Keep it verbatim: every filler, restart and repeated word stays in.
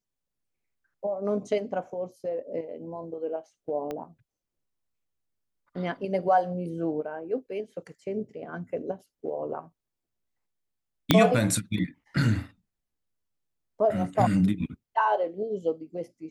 O non c'entra forse eh, il mondo della scuola in egual misura? Io penso che c'entri anche la scuola. Io poi, penso che... Poi non sto a limitare l'uso di questi